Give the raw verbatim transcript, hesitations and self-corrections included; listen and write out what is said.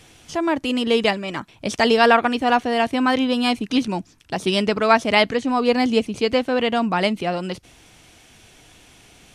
San Martín y Leire Almena. Esta liga la organiza la Federación Madrileña de Ciclismo. La siguiente prueba será el próximo viernes diecisiete de febrero en Valencia, donde